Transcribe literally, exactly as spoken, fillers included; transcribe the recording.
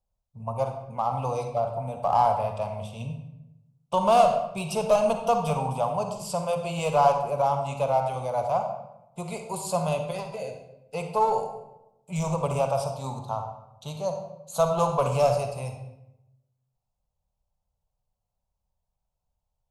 मगर मान लो एक बार को मेरे पास आ जाए टाइम मशीन, तो मैं पीछे टाइम में तब जरूर जाऊंगा जिस समय पे ये राज राम जी का राज्य वगैरह था। क्योंकि उस समय पे एक तो युग बढ़िया था, सतयुग था, ठीक है, सब लोग बढ़िया से थे।